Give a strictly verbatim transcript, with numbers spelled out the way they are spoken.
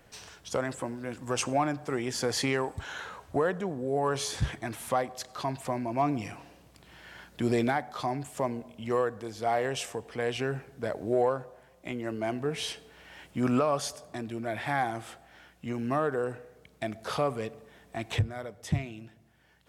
Starting from verse one and three, it says here, where do wars and fights come from among you? Do they not come from your desires for pleasure that war in your members? You lust and do not have. You murder and covet and cannot obtain.